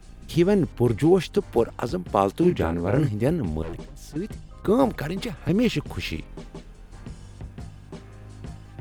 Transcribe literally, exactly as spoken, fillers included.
یمن پرجوش تہٕ پرعزم پالتو جانورن ہٕنٛدٮ۪ن مٲلکن سۭتۍ کٲم کرٕنۍ چھےٚ ہمیشہٕ خوشی۔